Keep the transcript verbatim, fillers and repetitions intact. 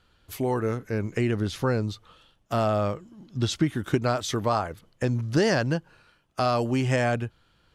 Florida and eight of his friends, uh, the speaker could not survive. And then uh, we had